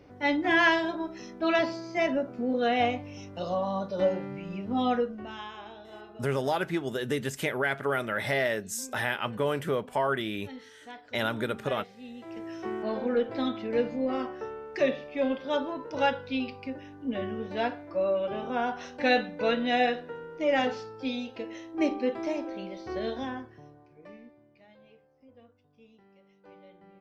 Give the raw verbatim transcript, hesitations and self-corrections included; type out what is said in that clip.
Un arbre dont la sève pourrait rendre vivant le marbre. There's a lot of people that they just can't wrap it around their heads. I'm going to a party and I'm going to put on. Or le temps tu le vois, question travaux pratiques ne nous accordera qu'un bonheur élastique, mais peut-être il sera plus qu'un effet d'optique.